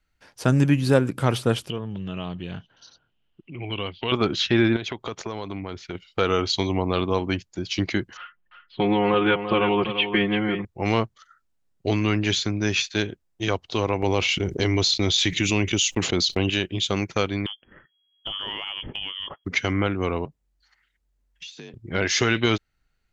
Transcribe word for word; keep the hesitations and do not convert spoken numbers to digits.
Sen de bir güzel karşılaştıralım bunları abi ya. Olur abi. Bu arada şey dediğine çok katılamadım maalesef. Ferrari son zamanlarda aldı gitti. Çünkü son zamanlarda yaptığı arabaları hiç beğenemiyorum. Ama onun öncesinde işte yaptığı arabalar en basitinden sekiz yüz on iki Superfast. Bence insanlık tarihinin mükemmel bir araba. İşte yani şöyle bir